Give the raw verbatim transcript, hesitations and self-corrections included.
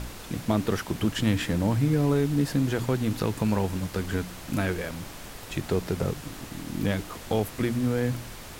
Mám trošku tučnejšie nohy, ale myslím, že chodím celkom rovno, takže neviem, či to teda nejak ovplyvňuje